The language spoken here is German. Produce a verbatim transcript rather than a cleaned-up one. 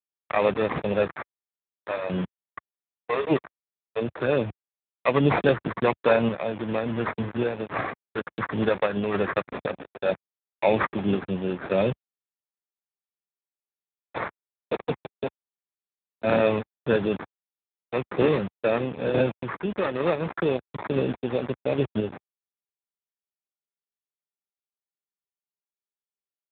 Aber du hast schon recht. Ähm, voll gut. Okay. Aber nicht schlecht, ich glaube, dein Allgemeinwissen hier, das, das ist wieder bei Null, das hat sich einfach wieder ausgeglichen, würde ich sagen. Ähm, sehr gut. Okay, dann äh, bist du dran, oder? Hast du, hast du eine interessante Frage für mich?